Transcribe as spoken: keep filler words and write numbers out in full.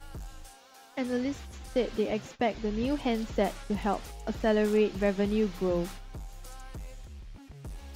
Analysts said they expect the new handset to help accelerate revenue growth.